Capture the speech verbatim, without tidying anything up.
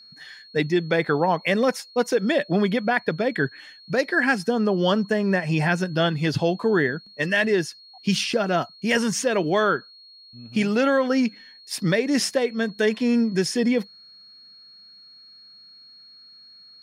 they did Baker wrong. And let's, let's admit, when we get back to Baker, Baker has done the one thing that he hasn't done his whole career. And that is he shut up. He hasn't said a word. Mm-hmm. He literally made his statement thanking the city of